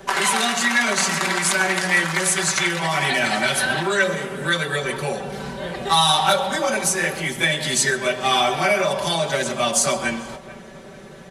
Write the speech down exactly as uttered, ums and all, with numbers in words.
Just to let you know, she's going to be signing her name Missus Giovanni now. That's really, really, really cool. Uh, I, we wanted to say a few thank yous here, but uh, I wanted to apologize about something.